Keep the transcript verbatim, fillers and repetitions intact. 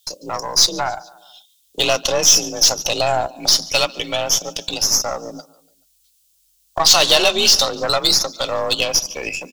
la dos y la, y la tres y me salté la, me salté la primera, fíjate que las estaba viendo. O sea, ya la he visto, ya la he visto, pero ya es que dije,